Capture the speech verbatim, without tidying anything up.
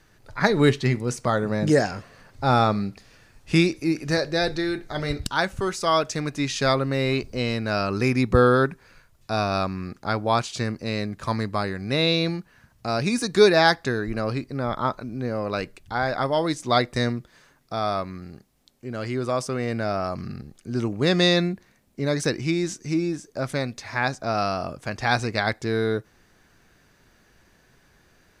I wished he was Spider-Man. Yeah. Um, he, he that that dude. I mean, I first saw Timothée Chalamet in uh, Lady Bird. Um, I watched him in Call Me by Your Name. Uh, he's a good actor. You know, he, you know, I, you know, like I, I've always liked him. Um, you know, he was also in um, Little Women. You know, like I said, he's he's a fantastic, uh, fantastic actor.